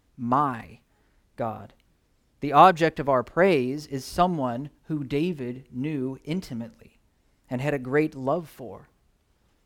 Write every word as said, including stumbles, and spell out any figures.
my God. The object of our praise is someone who David knew intimately and had a great love for.